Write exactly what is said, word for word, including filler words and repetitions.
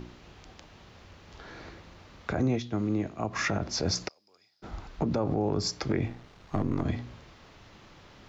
Конечно, мне общаться с тобой удовольствие одной.